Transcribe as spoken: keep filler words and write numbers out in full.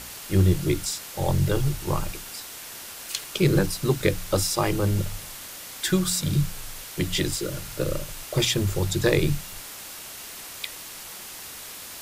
unit weights on the right. Okay, let's look at assignment two C, which is uh, the question for today.